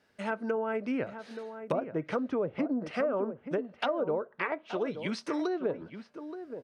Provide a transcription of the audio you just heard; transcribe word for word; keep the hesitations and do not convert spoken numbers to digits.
I have no idea. I have no idea. But they come to a hidden town that Eleanor actually used to live in.